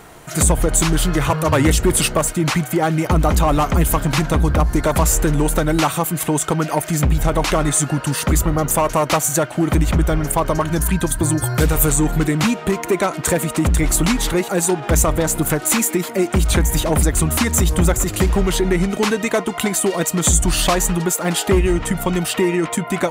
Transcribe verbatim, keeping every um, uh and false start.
Die Software zu mischen gehabt, aber jetzt spielst du Spaß, den Beat wie ein Neandertaler. Einfach im Hintergrund ab, Digga, was denn los? Deine lachhaften Flows kommen auf diesen Beat halt auch gar nicht so gut. Du sprichst mit meinem Vater, das ist ja cool. Red ich mit deinem Vater, mach ich einen Friedhofsbesuch. Netter Versuch mit dem Beatpick, Digga, treff ich dich, trägst solid Strich. Also besser wärst du verziehst dich, ey, ich schätz dich auf sechsundvierzig. Du sagst, ich kling komisch in der Hinrunde, Digga, du klingst so, als müsstest du scheißen. Du bist ein Stereotyp von dem Stereotyp, Digga.